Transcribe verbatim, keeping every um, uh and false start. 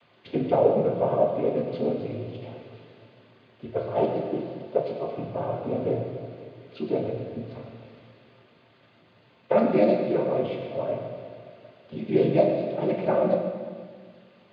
In tausende Wahrheit werden zur Sehnsucht. Die verbreitet ist, dass es offenbar werde zu der letzten Zeit. Dann werdet ihr euch freuen, die wir jetzt alle klagen,